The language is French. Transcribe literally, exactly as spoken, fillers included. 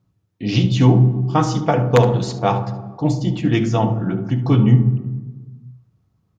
Githio, principal port de Sparte, constitue l'exemple le plus connu.